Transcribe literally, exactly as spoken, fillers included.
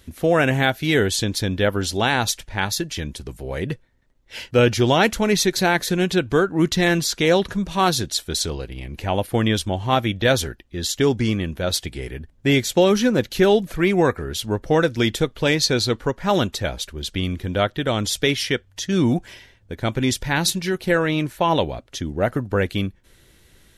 four and a half years since Endeavour's last passage into the void. The July twenty-sixth accident at Burt Rutan's Scaled Composites facility in California's Mojave Desert is still being investigated. The explosion that killed three workers reportedly took place as a propellant test was being conducted on Spaceship Two, the company's passenger-carrying follow-up to record-breaking